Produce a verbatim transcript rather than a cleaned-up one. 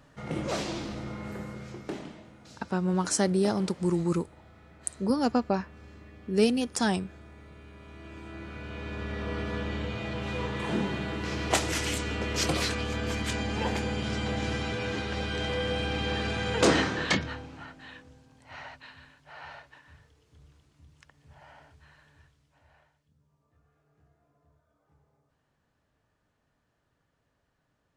Apa memaksa dia untuk buru-buru? Gue gak apa-apa. They need time.